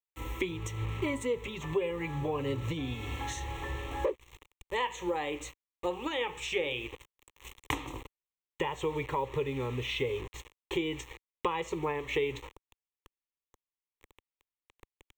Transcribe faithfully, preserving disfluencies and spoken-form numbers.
feet as if he's wearing one of these. That's right, a lampshade. That's what we call putting on the shades. Kids, buy some lampshades.